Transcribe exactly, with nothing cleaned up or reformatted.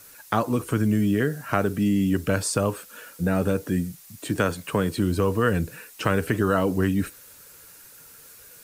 outlook for the new year, how to be your best self now that the two thousand twenty-two is over, and trying to figure out where you